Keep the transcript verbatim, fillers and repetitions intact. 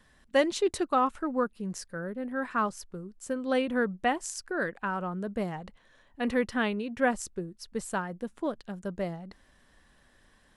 Then she took off her working skirt and her house boots and laid her best skirt out on the bed, and her tiny dress boots beside the foot of the bed.